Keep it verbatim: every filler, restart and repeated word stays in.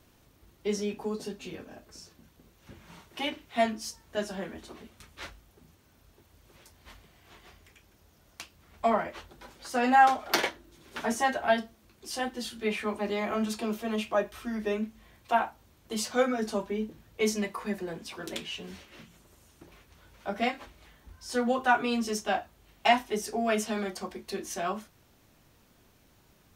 is equal to g of x. Okay, hence there's a homotopy. Alright, so now I said I said this would be a short video. I'm just going to finish by proving that this homotopy is an equivalence relation. Okay, so what that means is that f is always homotopic to itself,